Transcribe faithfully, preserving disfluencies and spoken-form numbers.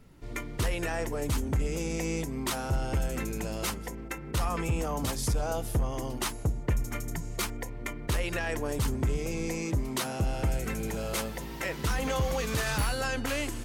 Late night when you need my love, call me on my cell phone. Late night when you need my love, and I know when that hotline blink,